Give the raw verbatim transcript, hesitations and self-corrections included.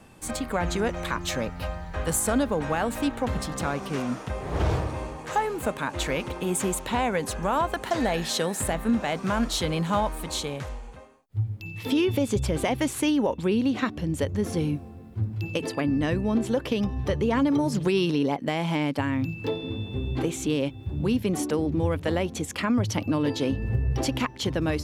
University graduate Patrick, the son of a wealthy property tycoon. Home for Patrick is his parents' rather palatial seven-bed mansion in Hertfordshire. Few visitors ever see what really happens at the zoo. It's when no one's looking that the animals really let their hair down. This year, we've installed more of the latest camera technology to capture the most